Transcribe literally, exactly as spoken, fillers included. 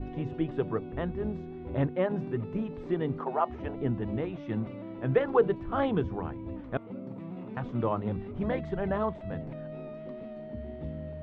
He speaks of repentance and ends the deep sin and corruption in the nation. And then when the time is right, fastened on him, he makes an announcement.